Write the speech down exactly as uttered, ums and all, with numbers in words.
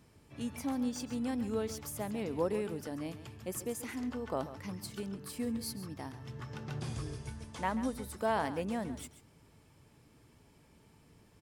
이천이십이년 유월 십삼일 월요일 오전에 에스비에스 한국어 간추린 주요 뉴스입니다. 남호주주가 내년